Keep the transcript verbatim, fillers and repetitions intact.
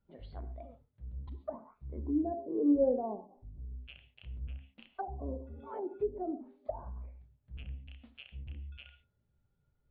There's something. There's nothing in here at all. Uh-oh, I think I'm stuck.